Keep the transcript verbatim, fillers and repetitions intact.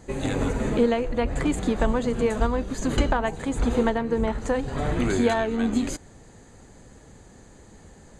Et l'actrice qui, enfin moi j'ai été vraiment époustouflée par l'actrice qui fait Madame de Merteuil, oui, qui a une diction.